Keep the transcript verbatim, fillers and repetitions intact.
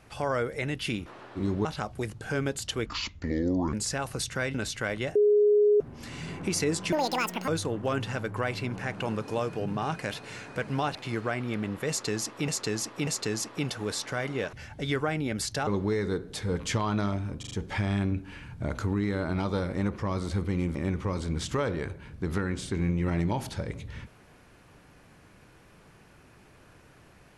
Toro Energy, up with permits to explore in South Australia and Australia. He says Julia's proposal won't have a great impact on the global market, but might uranium investors, investors, investors into Australia. A uranium star. Well aware that uh, China, Japan, uh, Korea and other enterprises have been in enterprises in Australia. They're very interested in uranium offtake.